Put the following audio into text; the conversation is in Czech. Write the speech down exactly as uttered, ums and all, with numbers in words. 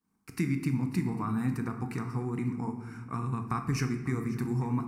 aktivity motivované, teda pokiaľ hovorím o pápežovi Piovi druhom.